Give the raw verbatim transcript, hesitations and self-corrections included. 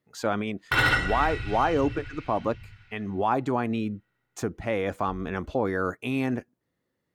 So, I mean, why why open to the public, and why do I need to pay if I'm an employer and